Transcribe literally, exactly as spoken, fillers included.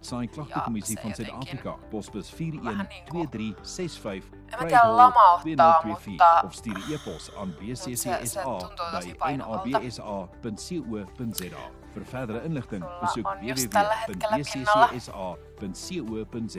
Saai klagtekommissie ja, van Suid-Afrika, posbus vier een twee drie ses vyf twee nul twee nul twee vier of stuur die e-pos aan b c c s a by n a b s a punt co punt z a. Vir verdere inligting besoek w w w punt b c c s a punt co punt z a.